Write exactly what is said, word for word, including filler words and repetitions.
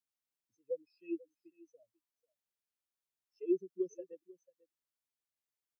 Sejamos cheios da tua sabedoria. Cheios da tua sabedoria.